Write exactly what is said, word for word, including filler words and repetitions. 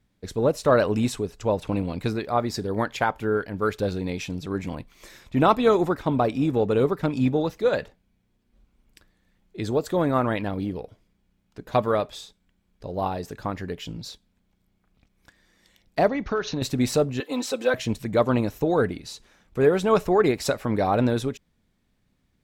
But let's start at least with twelve twenty-one, because obviously there weren't chapter and verse designations originally. Do not be overcome by evil, but overcome evil with good. Is what's going on right now evil? The cover-ups, the lies, the contradictions. Every person is to be subject in subjection to the governing authorities, for there is no authority except from God, and those which